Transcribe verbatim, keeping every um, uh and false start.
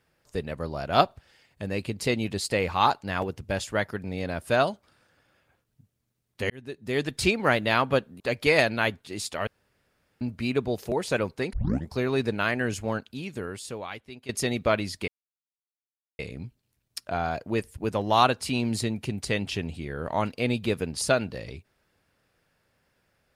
They never let up, and they continue to stay hot now with the best record in the N F L. They're the, they're the team right now, but again, I just are unbeatable force, I don't think. Clearly the Niners weren't either, so I think it's anybody's game. Uh, with, with a lot of teams in contention here on any given Sunday.